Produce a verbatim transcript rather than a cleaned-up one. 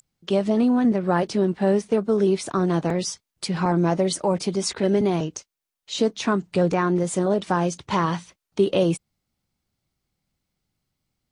give anyone the right to impose their beliefs on others, to harm others or to discriminate. Should Trump go down this ill-advised path, the ace